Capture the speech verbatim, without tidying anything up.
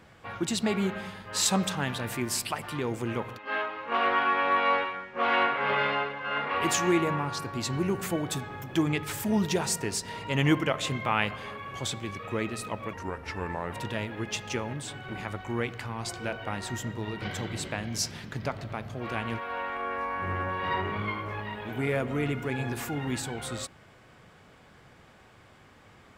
which is maybe sometimes I feel slightly overlooked. It's really a masterpiece, and we look forward to doing it full justice in a new production by possibly the greatest opera director alive today, Richard Jones. We have a great cast led by Susan Bullock and Toby Spence, conducted by Paul Daniel. We are really bringing the full resources